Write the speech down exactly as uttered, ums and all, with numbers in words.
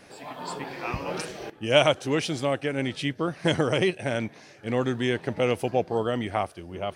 So you can just speak to that a little bit? Yeah, tuition's not getting any cheaper, right? And in order to be a competitive football program, you have to. We have